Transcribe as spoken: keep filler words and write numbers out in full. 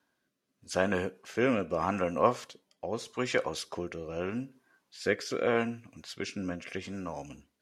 Seine Filme behandeln oft Ausbrüche aus kulturellen, sexuellen und zwischenmenschlichen Normen.